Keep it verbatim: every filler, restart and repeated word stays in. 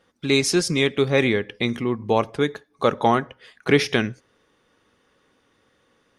Places near to Heriot include Borthwick, Kirkconnel, Crichton.